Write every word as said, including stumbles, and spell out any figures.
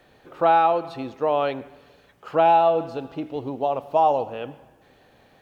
Crowds, he's drawing crowds and people who want to follow him.